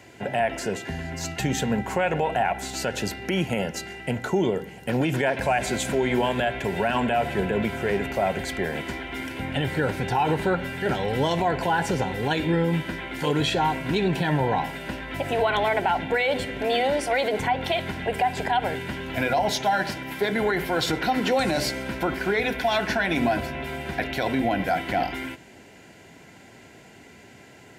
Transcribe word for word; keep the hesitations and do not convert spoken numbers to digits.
access to some incredible apps such as Behance and Cooler, and we've got classes for you on that to round out your Adobe Creative Cloud experience. And if you're a photographer, you're going to love our classes on Lightroom, Photoshop, and even Camera Raw. If you want to learn about Bridge, Muse, or even Typekit, we've got you covered. And it all starts February first, so come join us for Creative Cloud Training Month at Kelby one dot com.